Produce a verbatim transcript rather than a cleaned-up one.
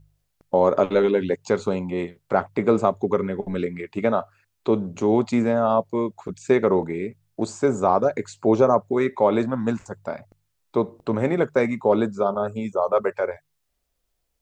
और अलग अलग लेक्चर्स होंगे, प्रैक्टिकल्स आपको करने को मिलेंगे, ठीक है ना। तो जो चीजें आप खुद से करोगे उससे ज्यादा एक्सपोजर आपको एक कॉलेज में मिल सकता है। तो तुम्हें नहीं लगता है कि कॉलेज जाना ही ज्यादा बेटर है?